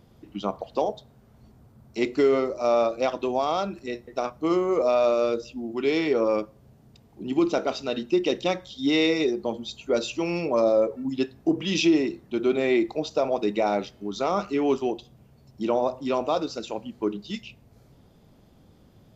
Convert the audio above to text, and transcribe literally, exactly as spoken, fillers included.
les plus importantes, et que euh, Erdogan est un peu, euh, si vous voulez, euh, au niveau de sa personnalité, quelqu'un qui est dans une situation euh, où il est obligé de donner constamment des gages aux uns et aux autres. Il en, il en va de sa survie politique.